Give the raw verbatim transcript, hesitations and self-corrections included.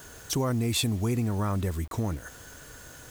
to our nation waiting around every corner.